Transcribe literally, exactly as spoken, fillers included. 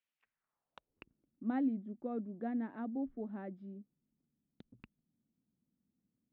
Mali dukɔ ɖu Ghana abo ƒo ha dzi.